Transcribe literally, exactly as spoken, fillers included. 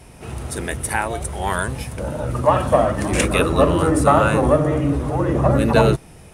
It's a metallic orange. You can get a little inside. Windows.